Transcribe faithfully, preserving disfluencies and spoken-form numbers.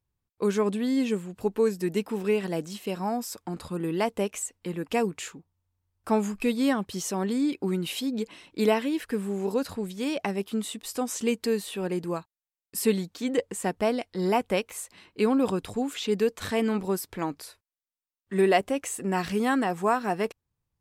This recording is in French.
Aujourd'hui, je vous propose de découvrir la différence entre le latex et le caoutchouc. Quand vous cueillez un pissenlit ou une figue, il arrive que vous vous retrouviez avec une substance laiteuse sur les doigts. Ce liquide s'appelle latex et on le retrouve chez de très nombreuses plantes. Le latex n'a rien à voir avec